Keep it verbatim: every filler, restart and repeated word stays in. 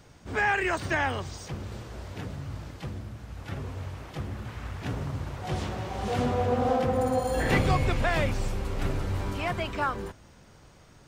Prepare yourselves! Pick up the pace! Here they come!